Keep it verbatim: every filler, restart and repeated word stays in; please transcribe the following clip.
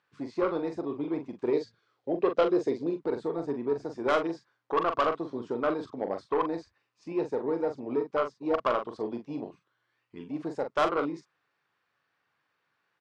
beneficiado en ese dos mil veintitrés un total de seis mil personas de diversas edades con aparatos funcionales como bastones, sillas de ruedas, muletas y aparatos auditivos. El D I F estatal realiza